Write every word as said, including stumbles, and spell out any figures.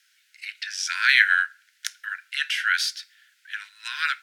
a desire or an interest in a lot of